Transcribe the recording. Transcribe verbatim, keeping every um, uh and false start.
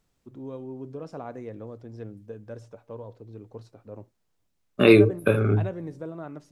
وت- والدراسه العاديه اللي هو تنزل الد- الدرس تحضره او تنزل الكورس تحضره. انا ايوه بن... فاهم. انا بالنسبه لي انا عن نفسي